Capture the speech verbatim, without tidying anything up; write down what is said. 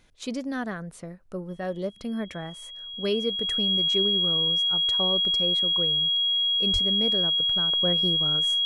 She did not answer, but without lifting her dress, waded between the dewy rows of tall potato green into the middle of the plot where he was.